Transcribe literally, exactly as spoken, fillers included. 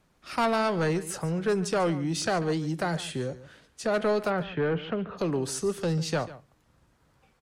哈拉维曾任教于夏威夷大学、加州大学圣克鲁斯分校。